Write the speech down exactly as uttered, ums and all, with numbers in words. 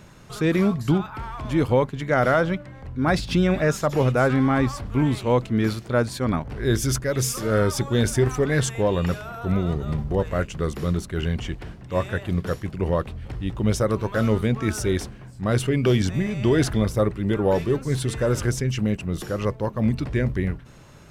Seriam um duo de rock de garagem, mas tinham essa abordagem mais blues rock mesmo, tradicional. Esses caras uh, se conheceram foi na escola, né? Como boa parte das bandas que a gente toca aqui no Capítulo Rock. E começaram a tocar em noventa e seis. Mas foi em dois mil e dois que lançaram o primeiro álbum. Eu conheci os caras recentemente, mas os caras já tocam há muito tempo, hein?